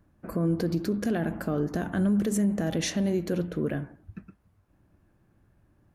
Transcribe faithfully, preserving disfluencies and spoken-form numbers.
Conto di tutta la raccolta a non presentare scene di tortura.